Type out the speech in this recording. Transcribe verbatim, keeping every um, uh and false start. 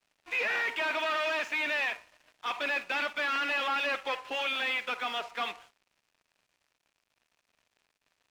कि अकबर ओवैसी ने अपने दर पे आने वाले को फूल नहीं तो कम अज कम